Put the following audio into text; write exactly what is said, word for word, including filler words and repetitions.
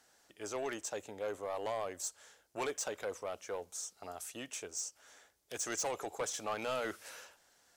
is already taking over our lives. Will it take over our jobs and our futures? It's a rhetorical question, I know.